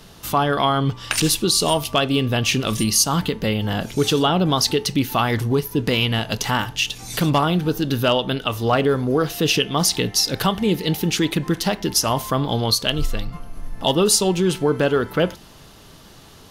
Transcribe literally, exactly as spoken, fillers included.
firearm. This was solved by the invention of the socket bayonet, which allowed a musket to be fired with the bayonet attached. Combined with the development of lighter, more efficient muskets, a company of infantry could protect itself from almost anything. Although soldiers were better equipped,